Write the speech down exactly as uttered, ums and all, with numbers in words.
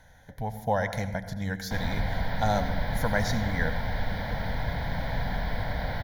before I came back to New York City um, for my senior year.